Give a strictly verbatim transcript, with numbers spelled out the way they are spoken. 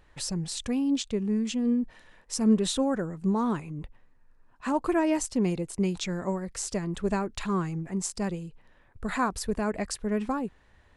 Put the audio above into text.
some strange delusion, some disorder of mind. How could I estimate its nature or extent without time and study, perhaps without expert advice?